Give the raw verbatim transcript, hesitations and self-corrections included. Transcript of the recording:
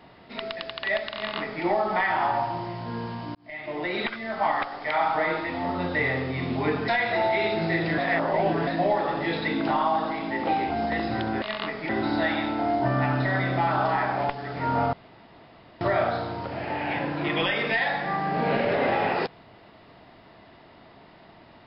Confess Him with your mouth and believe in your heart that God raised Him from the dead, you would say that Jesus is your Savior. More than just acknowledging that He existed with Him, with you saying, I'm turning my life over to Him. Trust. You believe that?